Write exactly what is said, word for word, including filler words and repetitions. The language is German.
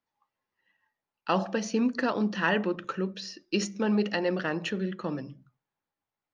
Auch bei Simca- und Talbot-Clubs ist man mit einem Rancho willkommen.